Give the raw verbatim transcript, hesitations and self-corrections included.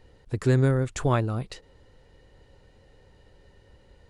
the glimmer of twilight.